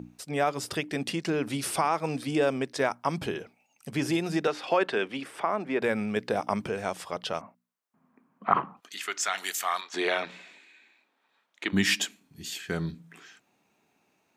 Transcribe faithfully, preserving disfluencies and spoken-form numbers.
letzten Jahres trägt den Titel „Wie fahren wir mit der Ampel?“ Wie sehen Sie das heute? Wie fahren wir denn mit der Ampel, Herr Fratscher? Ach, ich würde sagen, wir fahren sehr gemischt. Ich ähm,